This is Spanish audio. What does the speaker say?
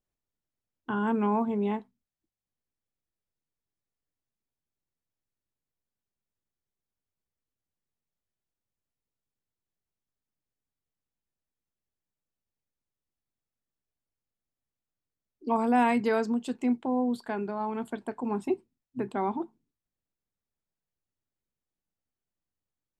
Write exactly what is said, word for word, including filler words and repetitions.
Ah, no, genial. Ojalá, ¿y llevas mucho tiempo buscando a una oferta como así de trabajo?